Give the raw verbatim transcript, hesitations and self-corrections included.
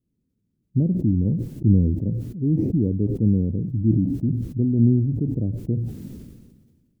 Martino, inoltre, riuscì ad ottenere i diritti delle musiche tratte